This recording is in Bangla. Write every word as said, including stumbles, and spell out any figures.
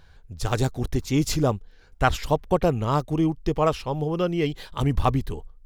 যা যা করতে চেয়েছিলাম তার সবকটা না করে উঠতে পারার সম্ভাবনা নিয়েই আমি ভাবিত।